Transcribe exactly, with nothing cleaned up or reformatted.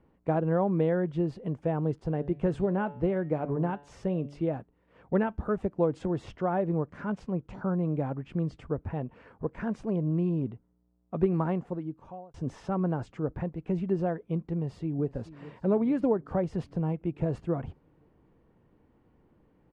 God, in our own marriages and families tonight, because we're not there, God. We're not saints yet. We're not perfect, Lord, so we're striving. We're constantly turning, God, which means to repent. We're constantly in need of being mindful that you call us and summon us to repent because you desire intimacy with us. And Lord, we use the word crisis tonight because throughout